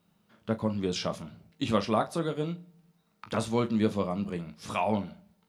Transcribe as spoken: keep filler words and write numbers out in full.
Da konnten wir es schaffen. Ich war Schlagzeugerin, das wollten wir voranbringen. Frauen.